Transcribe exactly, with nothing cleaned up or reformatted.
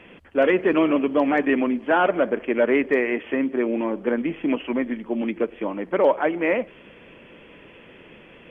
La rete noi non dobbiamo mai demonizzarla, perché la rete è sempre un grandissimo strumento di comunicazione, però ahimè